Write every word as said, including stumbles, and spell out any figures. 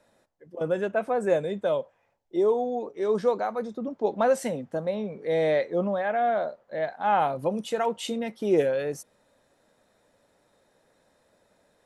O importante é estar fazendo. Então, eu, eu jogava de tudo um pouco. Mas assim, também é, eu não era... É, ah, vamos tirar o time aqui.